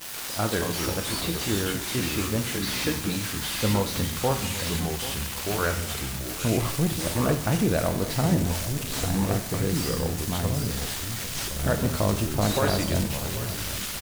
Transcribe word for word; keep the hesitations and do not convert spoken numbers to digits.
others, but a particular issue of interest should be the most important thing. The most important thing. Oh, wait a second, I, I do that all the time. I'm activist, my art and ecology podcast.